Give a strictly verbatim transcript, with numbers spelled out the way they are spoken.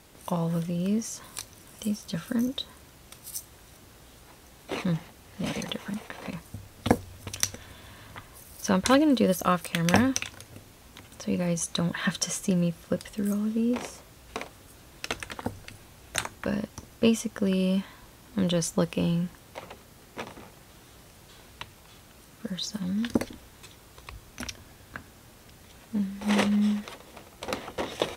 all of these. Are these different? Hmm. Yeah, they're different. Okay. So I'm probably going to do this off camera so you guys don't have to see me flip through all of these. But basically, I'm just looking for some. Mm-hmm.